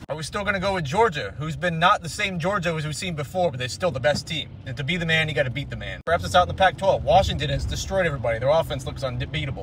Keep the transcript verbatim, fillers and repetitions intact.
Are we still going to go with Georgia, who's been not the same Georgia as we've seen before, but they're still the best team? And to be the man, you got to beat the man. Perhaps it's out in the Pac twelve. Washington has destroyed everybody. Their offense looks unbeatable.